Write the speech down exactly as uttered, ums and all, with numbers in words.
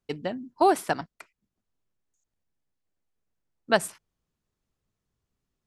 جدا هو السمك بس.